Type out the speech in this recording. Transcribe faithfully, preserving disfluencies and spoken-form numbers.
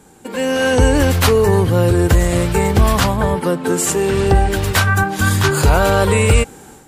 दिल को भर देंगे मोहब्बत से खाली